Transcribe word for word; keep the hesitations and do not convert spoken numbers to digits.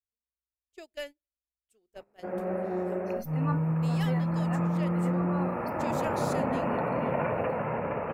就跟主的门徒一样，你要能够去认主，就像圣灵